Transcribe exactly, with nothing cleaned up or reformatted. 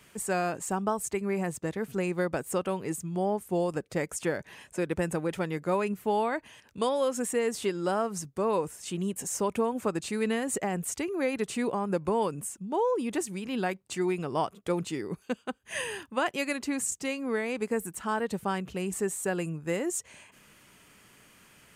So sambal stingray has better flavor, but sotong is more for the texture. So it depends on which one you're going for. Mole also says she loves both. She needs sotong for the chewiness and stingray to chew on the bones. Mole, you just really like chewing a lot, don't you? But you're going to choose stingray because it's harder to find places selling this.